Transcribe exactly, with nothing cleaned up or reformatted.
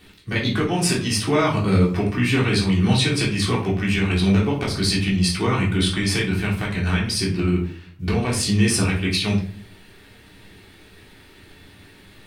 Ben, il commande cette histoire euh, pour plusieurs raisons. Il mentionne cette histoire pour plusieurs raisons. D'abord parce que c'est une histoire et que ce qu'essaie de faire Fackenheim, c'est de, d'enraciner sa réflexion